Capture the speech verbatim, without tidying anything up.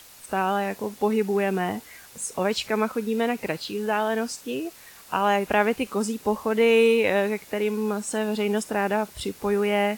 stále jako pohybujeme. S ovečkama chodíme na kratší vzdálenosti, ale právě ty kozí pochody, ke kterým se veřejnost ráda připojuje,